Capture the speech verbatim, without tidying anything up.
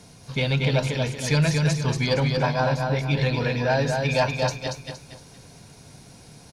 Sostiene que las elecciones estuvieron plagadas de irregularidades y gastos.